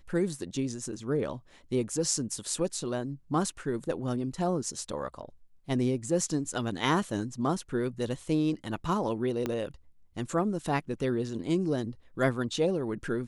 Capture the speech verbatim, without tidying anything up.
proves that Jesus is real, the existence of Switzerland must prove that William Tell is historical. And the existence of an Athens must prove that Athene and Apollo really lived. And from the fact that there is an England, Reverend Shaler would prove